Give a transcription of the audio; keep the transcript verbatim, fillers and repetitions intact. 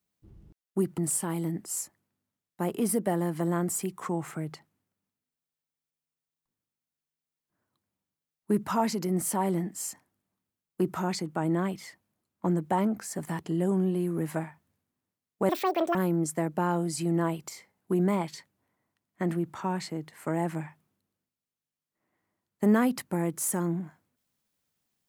Weep in Silence by Isabella Valancy Crawford. We parted in silence, we parted by night, on the banks of that lonely river, where fragrant times their boughs unite. We met, and we parted forever. The night bird sung,